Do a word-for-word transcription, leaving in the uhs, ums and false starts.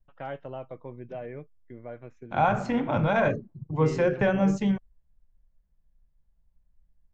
carta lá para convidar eu, que vai Ah, facilitar. sim, mano, é. Você E tendo depois, assim